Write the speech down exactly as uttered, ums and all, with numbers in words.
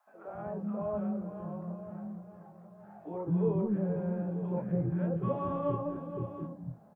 قربون تو ای